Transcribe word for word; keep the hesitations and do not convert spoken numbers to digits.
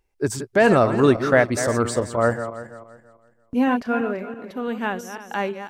It's been a really crappy summer so far. Yeah, totally. It totally has. I